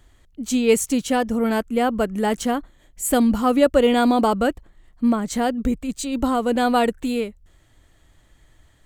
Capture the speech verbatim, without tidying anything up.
जी.एस.टी.च्या धोरणातल्या बदलाच्या संभाव्य परिणामाबाबत माझ्यात भीतीची भावना वाढतेय.